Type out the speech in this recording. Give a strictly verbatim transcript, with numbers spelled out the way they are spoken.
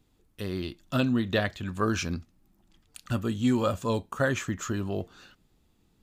a unredacted version of a U F O crash retrieval